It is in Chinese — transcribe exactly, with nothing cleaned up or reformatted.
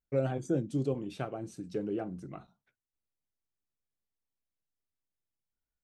人还是很注重你下班时间的样子嘛。